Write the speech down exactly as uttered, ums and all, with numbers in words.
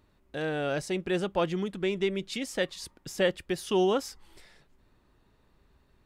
uh, essa empresa pode muito bem demitir sete, sete pessoas